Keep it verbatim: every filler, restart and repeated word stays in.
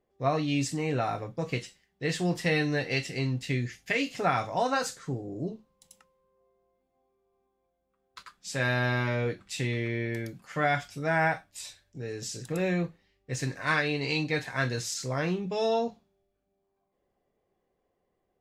while using a lava bucket. This will turn it into fake lava. Oh, that's cool. So to craft that, there's a glue. It's an iron ingot and a slime ball.